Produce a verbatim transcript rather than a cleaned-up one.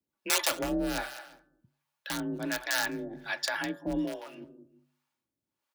นอกจากว่าทางพนักงานเนี่ยอาจจะให้ข้อมูล